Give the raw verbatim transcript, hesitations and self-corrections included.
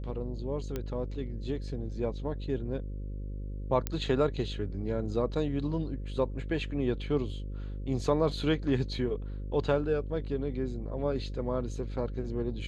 paranız varsa ve tatile gidecekseniz yatmak yerine farklı şeyler keşfedin. Yani zaten yılın üç yüz altmış beş günü yatıyoruz. İnsanlar sürekli yatıyor. Otelde yatmak yerine gezin. Ama işte maalesef herkes böyle düşünüyor.